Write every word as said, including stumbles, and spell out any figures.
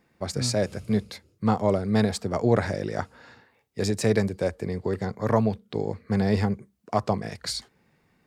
vasta mm. se, että, että nyt mä olen menestyvä urheilija ja sitten se identiteetti niin kuin ikään romuttuu, menee ihan atomeiksi.